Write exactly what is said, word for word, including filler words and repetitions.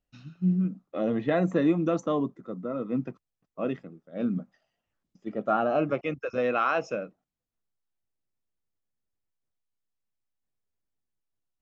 انا مش هنسى اليوم ده بسبب التقدير اللي انت كنت قاري، خلي في علمك. بس كانت على قلبك انت زي العسل.